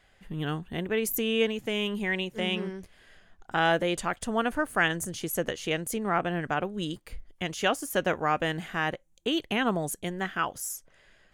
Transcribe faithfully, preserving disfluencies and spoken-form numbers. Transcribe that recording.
you know, anybody see anything, hear anything? Mm-hmm. Uh, they talked to one of her friends, and she said that she hadn't seen Robin in about a week. And she also said that Robin had eight animals in the house.